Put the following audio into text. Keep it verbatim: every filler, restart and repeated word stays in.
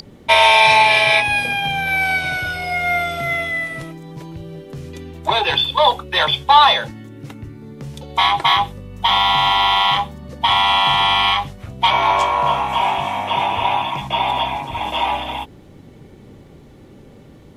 Where there's smoke, there's fire.